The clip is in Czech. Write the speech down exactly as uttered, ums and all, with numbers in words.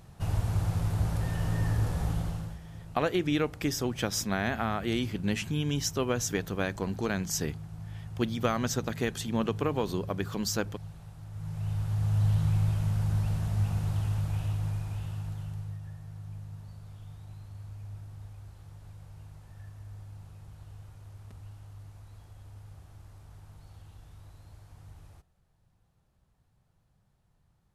Ale i výrobky současné a jejich dnešní místo ve světové konkurenci. Podíváme se také přímo do provozu, abychom se